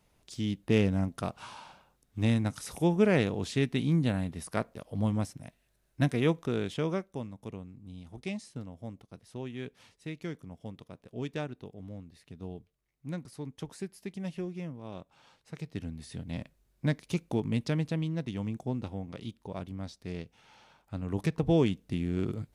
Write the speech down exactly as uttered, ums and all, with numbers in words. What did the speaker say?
聞いて、なんかね、なんかそこぐらい教えていいんじゃないですかって思いますね。なんかよく小学校の頃に保健室の本とかでそういう性教育の本とかって置いてあると思うんですけど、なんかその直接的な表現は避けてるんですよね。なんか結構めちゃめちゃみんなで読み込んだ本がいっこありまして、あのロケットボーイっていう